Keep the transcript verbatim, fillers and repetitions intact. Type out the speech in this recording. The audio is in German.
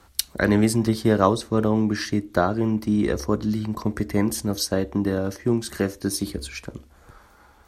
Eine wesentliche Herausforderung besteht darin, die erforderlichen Kompetenzen auf Seiten der Führungskräfte sicherzustellen.